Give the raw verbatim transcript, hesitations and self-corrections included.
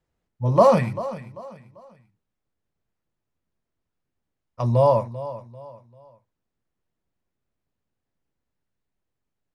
والله. الله.